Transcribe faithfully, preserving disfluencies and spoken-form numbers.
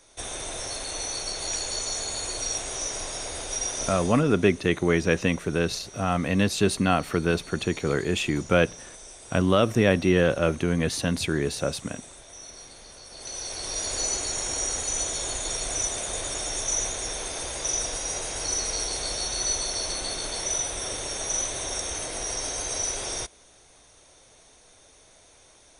Uh, one of the big takeaways I think for this, um, and it's just not for this particular issue, but I love the idea of doing a sensory assessment.